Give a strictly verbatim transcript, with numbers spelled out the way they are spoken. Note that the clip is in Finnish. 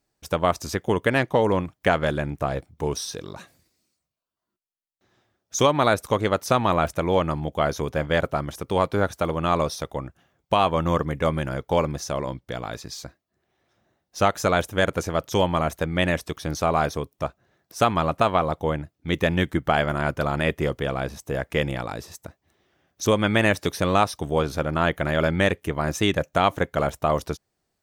Sitä vastasi kulkeneen koulun kävellen tai bussilla. Suomalaiset kokivat samanlaista luonnonmukaisuuteen vertaamista tuhatyhdeksänsataaluvun alussa, kun Paavo Nurmi dominoi kolmissa olympialaisissa. Saksalaiset vertasivat suomalaisten menestyksen salaisuutta samalla tavalla kuin miten nykypäivänä ajatellaan etiopialaisista ja kenialaisista. Suomen menestyksen lasku vuosisadan aikana ei ole merkki vain siitä, että afrikkalaistausta